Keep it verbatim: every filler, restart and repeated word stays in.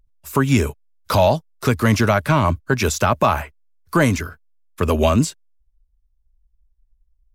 For you. Call, click Grainger dot com, or just stop by. Grainger, for the ones